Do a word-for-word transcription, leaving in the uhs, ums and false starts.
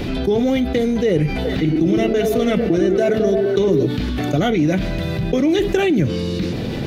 cómo entender el cómo una persona puede darlo todo hasta la vida por un extraño.